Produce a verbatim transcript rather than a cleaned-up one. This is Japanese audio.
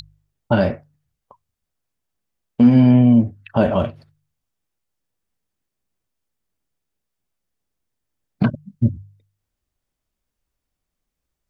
はい。うーん。はいはい。うん